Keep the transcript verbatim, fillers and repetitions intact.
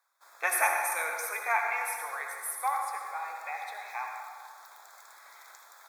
This episode of Sleep Apnea Stories is sponsored by BetterHelp.